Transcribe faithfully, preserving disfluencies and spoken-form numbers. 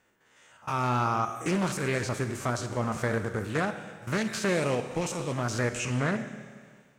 Α, είμαστε λέει σε αυτή τη φάση που αναφέρετε παιδιά, δεν ξέρω πώς θα το μαζέψουμε,